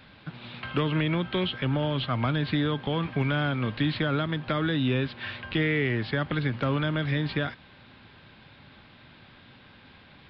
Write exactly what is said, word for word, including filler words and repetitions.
Dos minutos, hemos amanecido con una noticia lamentable y es que se ha presentado una emergencia